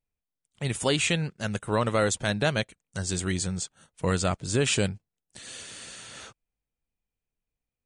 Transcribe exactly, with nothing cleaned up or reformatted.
inflation and the coronavirus pandemic as his reasons for his opposition.